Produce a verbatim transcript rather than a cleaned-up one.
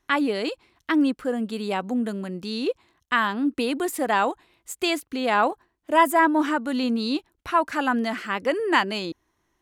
आयै! आंनि फोरोंगिरिया बुंदोंमोन दि आं बे बोसोराव स्टेज प्लेआव राजा महाबलीनि फाव खालामनो हागोन होन्नानै।